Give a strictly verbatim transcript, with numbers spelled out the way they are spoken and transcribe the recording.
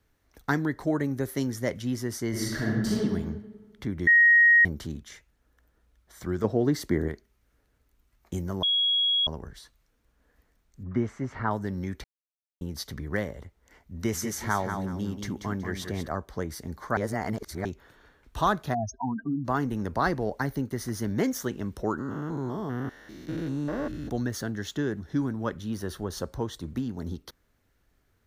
I'm recording the things that Jesus is continuing to do and teach through the Holy Spirit in the lives of followers. This is how the New Testament needs to be read. This, this is how, how we need, need to, to understand, understand our place in Christ. And it's a podcast on unbinding the Bible. I think this is immensely important. People misunderstood who and what Jesus was supposed to be when he came.